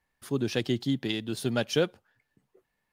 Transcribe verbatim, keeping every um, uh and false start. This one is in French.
de chaque équipe et de ce match-up.